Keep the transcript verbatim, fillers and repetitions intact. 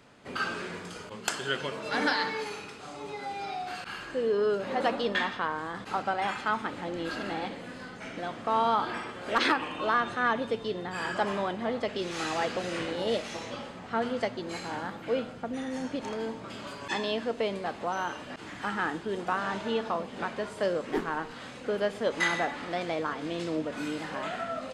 คือถ้าจะกินนะคะเอาตอนแรกข้าวหันทางนี้ใช่ไหมแล้วก็ลากลากข้าวที่จะกินนะคะจำนวนเท่าที่จะกินมาไว้ตรงนี้เท่าที่จะกินนะคะอุ้ยแป๊บนึงนึงผิดมืออันนี้คือเป็นแบบว่าอาหารพื้นบ้านที่เขามักจะเสิร์ฟนะคะคือจะเสิร์ฟมาแบบในหลายๆเมนูแบบนี้นะคะ